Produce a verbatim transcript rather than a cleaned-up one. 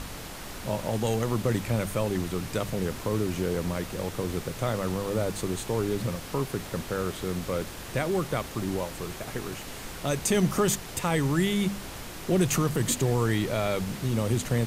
Uh, although everybody kind of felt he was a, definitely a protege of Mike Elko's at the time. I remember that, so the story isn't a perfect comparison, but that worked out pretty well for the Irish. Uh, Tim, Chris Tyree, what a terrific story. Uh, you know, his transfer